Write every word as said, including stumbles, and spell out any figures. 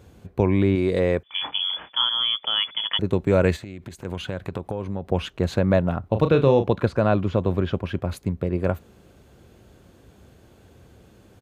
πολύ ε, το οποίο αρέσει πιστεύω σε αρκετό κόσμο όπως και σε μένα. Οπότε το podcast κανάλι τους θα το βρεις όπως είπα στην περιγραφή.